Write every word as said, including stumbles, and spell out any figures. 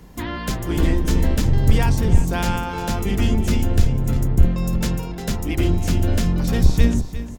Kuyenzi, Piashesa, Bibinti, Bibinti, Ashes.